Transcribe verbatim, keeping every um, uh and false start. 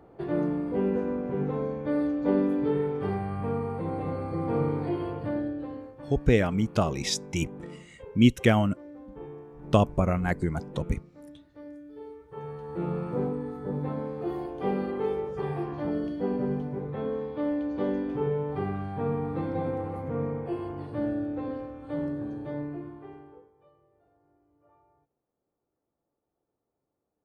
Hopeamitalisti. Mitkä on Tapparan näkymät, Topi?